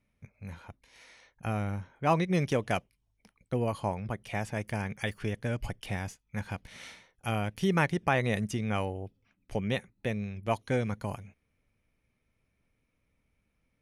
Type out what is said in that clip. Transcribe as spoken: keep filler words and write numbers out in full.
นะครับเอ่อเล่านิดนึงเกี่ยวกับตัวของ podcast รายการ iCreator Podcast นะครับเอ่อที่มาที่ไปเนี่ยจริงๆเราผมเนี่ยเป็นบล็อกเกอร์มาก่อน